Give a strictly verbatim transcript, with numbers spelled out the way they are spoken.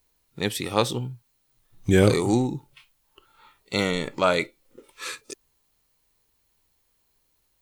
Nipsey Hussle. Yeah. Like who? And like